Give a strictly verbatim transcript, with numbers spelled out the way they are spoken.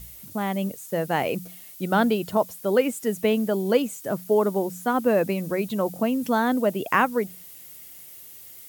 Planning Survey. Eumundi tops the list as being the least affordable suburb in regional Queensland, where the average